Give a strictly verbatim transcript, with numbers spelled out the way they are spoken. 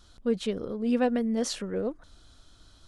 Would you leave him in this room?